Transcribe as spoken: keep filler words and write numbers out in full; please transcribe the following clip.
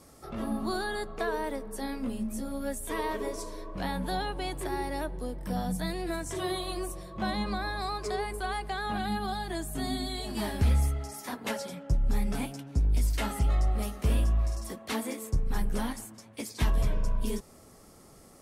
Who would've thought it turned me to a savage? Rather be tied up with calls and not strings. Write my own checks like I write what I sing. Yeah. My wrist, stop watching. My neck is flossy. Make big deposits. My gloss is chopping. You